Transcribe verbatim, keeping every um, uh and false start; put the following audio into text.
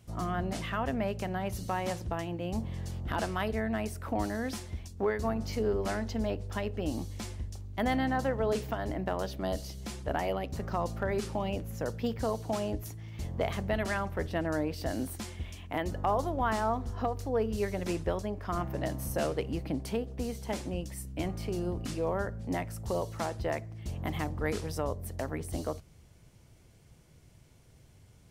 on how to make a nice bias binding, how to miter nice corners. We're going to learn to make piping. And then another really fun embellishment that I like to call prairie points or picot points that have been around for generations. And all the while, hopefully you're going to be building confidence so that you can take these techniques into your next quilt project and have great results every single time.